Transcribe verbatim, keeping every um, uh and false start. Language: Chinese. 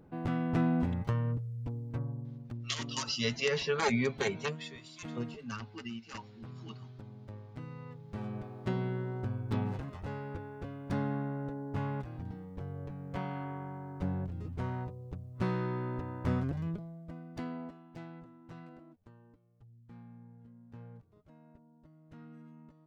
龙头斜街是位于北京市西城区南部的一条胡胡同。